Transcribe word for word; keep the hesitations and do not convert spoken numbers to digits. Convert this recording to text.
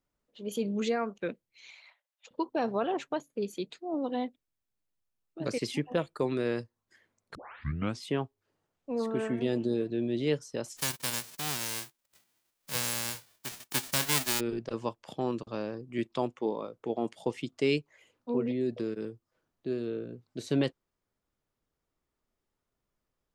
Je vais essayer de bouger un peu. Je trouve, bah voilà, je crois que c'est c'est tout en vrai. Ouais, Bah, c'est c'est tout. super comme euh, information. Ce que tu Ouais. viens de, de me dire, c'est assez intéressant. de- D'avoir prendre euh, du temps pour, euh, pour en profiter au Oui. lieu de, de, de se mettre